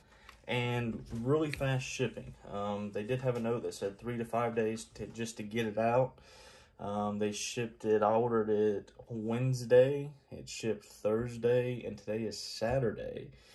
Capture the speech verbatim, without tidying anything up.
and really fast shipping. Um, they did have a note that said three to five days to just to get it out. Um, they shipped it, I ordered it Wednesday, it shipped Thursday, and today is Saturday.